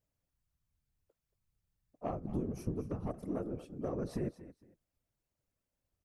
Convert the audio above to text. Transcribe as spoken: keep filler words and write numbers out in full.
Abi duymuşumdur da hatırladım şimdi ama şey